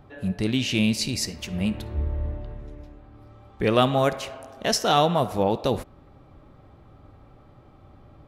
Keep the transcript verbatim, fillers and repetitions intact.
inteligência e sentimento. Pela morte, esta alma volta ao